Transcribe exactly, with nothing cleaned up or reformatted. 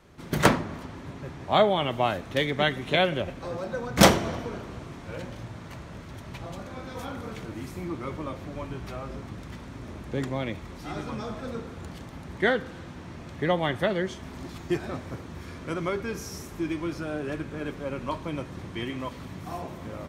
I want to buy it. Take it back to Canada. These things will go for like four hundred thousand. Big money. Good. If you don't mind feathers. Yeah. Now the motors, there was a, had a, had a, had a knock on a bearing knock. Oh. Yeah.